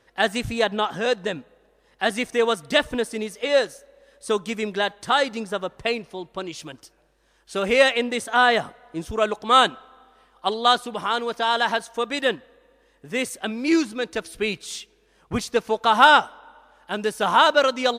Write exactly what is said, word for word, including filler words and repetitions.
as if he had not heard them, as if there was deafness in his ears. So give him glad tidings of a painful punishment. So here in this ayah, in Surah Luqman, Allah subhanahu wa ta'ala has forbidden this amusement of speech, which the fuqaha and the Sahaba radiyallahu